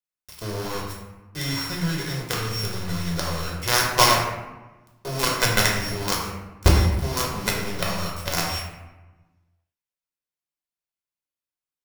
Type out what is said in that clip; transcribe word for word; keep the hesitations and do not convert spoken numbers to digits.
or the one hundred thirty-seven million dollars jackpot, or a ninety-four point four million dollars cash.